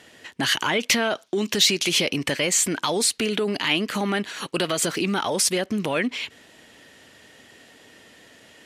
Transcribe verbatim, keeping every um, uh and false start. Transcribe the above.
Nach Alter, unterschiedlicher Interessen, Ausbildung, Einkommen oder was auch immer auswerten wollen.